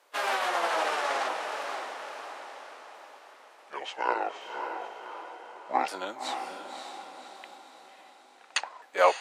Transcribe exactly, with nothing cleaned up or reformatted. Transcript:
Resonance. Yep.